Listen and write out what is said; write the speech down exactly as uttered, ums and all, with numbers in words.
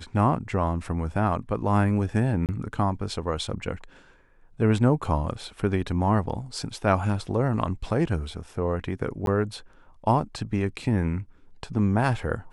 not drawn from without, but lying within the compass of our subject. There is no cause for thee to marvel, since thou hast learned on Plato's authority that words ought to be akin to the matter